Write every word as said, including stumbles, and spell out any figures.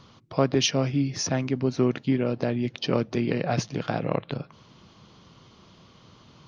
پادشاهی سنگ بزرگی را در یک جادهی اصلی قرار داد.